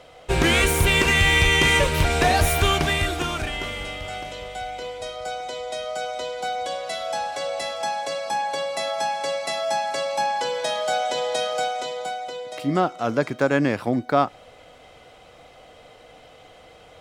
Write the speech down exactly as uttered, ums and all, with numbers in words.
Klima aldaketaren erronka